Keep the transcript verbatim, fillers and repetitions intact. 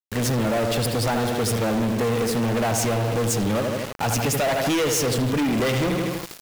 que el Señor ha hecho estos años, pues realmente es una gracia del Señor. Así que estar aquí es, es un privilegio.